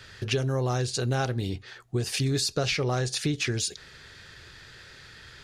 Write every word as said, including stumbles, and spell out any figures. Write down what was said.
A generalized anatomy with few specialized features.